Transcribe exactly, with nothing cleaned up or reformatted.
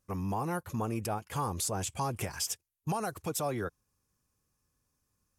Go to monarch money dot com slash podcast. Monarch puts all your